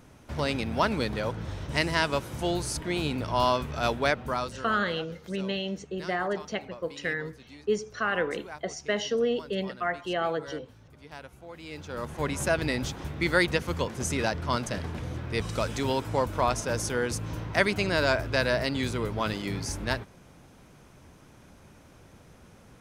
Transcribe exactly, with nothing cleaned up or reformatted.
playing in one window and have a full screen of a web browser. Fine remains a valid technical term is pottery, especially in archaeology. If you had a forty inch or a forty-seven inch, it'd be very difficult to see that content. They've got dual core processors, everything that a, that an end user would want to use. Net